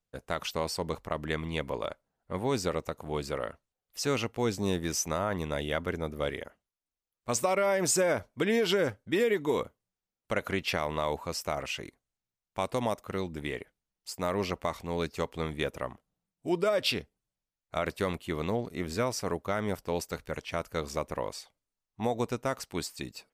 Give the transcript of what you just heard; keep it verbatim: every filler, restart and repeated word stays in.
так что особых проблем не было. В озеро так в озеро. Все же поздняя весна, а не ноябрь на дворе. «Постараемся! Ближе! Берегу!» — прокричал на ухо старший. Потом открыл дверь. Снаружи пахнуло теплым ветром. «Удачи!» Артем кивнул и взялся руками в толстых перчатках за трос. «Могут и так спустить,